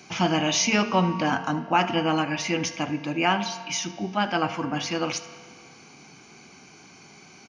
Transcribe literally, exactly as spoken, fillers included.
La Federació compta amb quatre delegacions territorials i s'ocupa de la formació dels